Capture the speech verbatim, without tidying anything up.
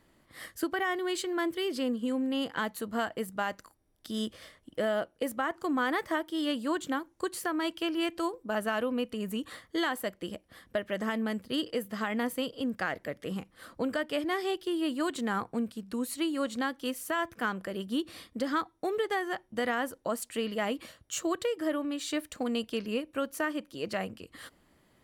Superannuation मंत्री जेन Hume ने आज सुबह इस बात की इस बात को माना था कि यह योजना कुछ समय के लिए तो बाजारों में तेजी ला सकती है, पर प्रधानमंत्री इस धारणा से इनकार करते हैं। उनका कहना है कि यह योजना उनकी दूसरी योजना के साथ काम करेगी, जहां उम्र दराज ऑस्ट्रेलियाई छोटे घरों में शिफ्ट होने के लिए प्रोत्साहित किए जाएंगे।